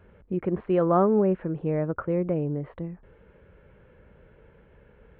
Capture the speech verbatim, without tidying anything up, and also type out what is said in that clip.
You can see a long way from here of a clear day, mister.